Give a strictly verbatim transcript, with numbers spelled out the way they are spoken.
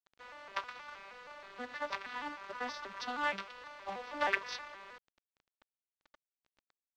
The best of time, all right.